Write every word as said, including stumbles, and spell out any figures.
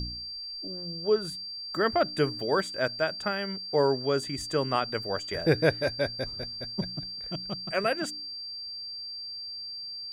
Was Grandpa divorced at that time, or was he still not divorced yet? And I just,